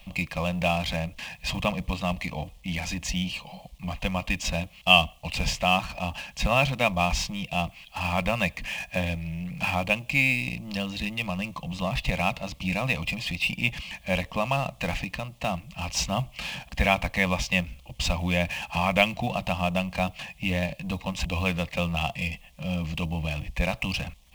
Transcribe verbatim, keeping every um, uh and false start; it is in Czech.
kalendáře, jsou tam i poznámky o jazycích, o matematice a o cestách a celá řada básní a hádanek. Ehm, hádanky měl zřejmě Maninck obzvláště rád a sbíral je, o čem svědčí i reklama trafikanta Hacna, která také vlastně obsahuje hádanku a ta hádanka je dokonce dohledatelná i v dobové literatuře.